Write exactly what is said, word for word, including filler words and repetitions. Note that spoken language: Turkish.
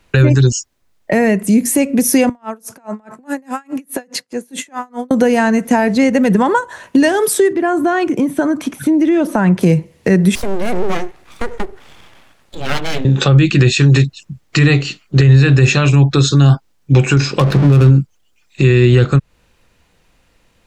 Görebiliriz. Evet, yüksek bir suya maruz kalmak mı? Hani hangisi açıkçası şu an onu da yani tercih edemedim ama lağım suyu biraz daha insanı tiksindiriyor sanki. E, düşündüğümde. Yani tabii ki de şimdi direkt denize deşarj noktasına bu tür atıkların e, yakın